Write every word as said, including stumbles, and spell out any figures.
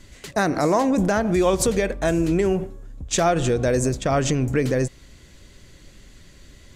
And along with that, we also get a new charger, that is a charging brick, that is